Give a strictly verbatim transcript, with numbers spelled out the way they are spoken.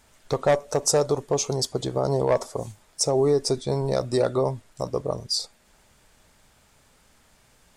Toccata C-dur poszło niespodziewanie łatwo. Całuję codziennie Addiago. Na dobranoc.